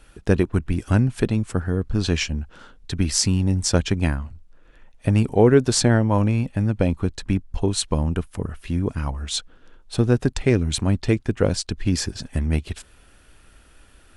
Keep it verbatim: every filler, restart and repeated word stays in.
that it would be unfitting for her position to be seen in such a gown, and he ordered the ceremony and the banquet to be postponed for a few hours, so that the tailors might take the dress to pieces and make it